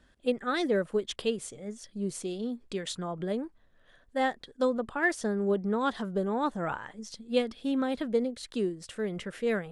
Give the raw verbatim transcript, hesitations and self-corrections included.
In either of which cases, you see, dear Snobling, that though the parson would not have been authorized, yet he might have been excused for interfering.